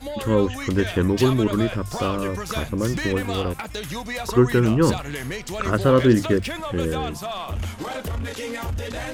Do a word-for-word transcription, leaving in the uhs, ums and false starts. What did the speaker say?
전화오고 싶은데 제목을 모르니 답답, 가사만 중얼중얼하고. 그럴 때는요 가사라도 이렇게 예,